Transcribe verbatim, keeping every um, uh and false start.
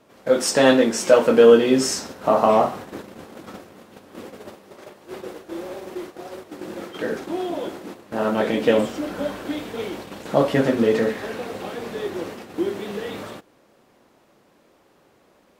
Outstanding stealth abilities. Haha. Dirt. No, I'm not gonna kill him. I'll kill him later.